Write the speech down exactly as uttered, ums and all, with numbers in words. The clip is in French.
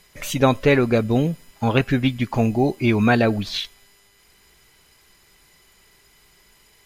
Accidentelle au Gabon, en République du Congo et au Malawi.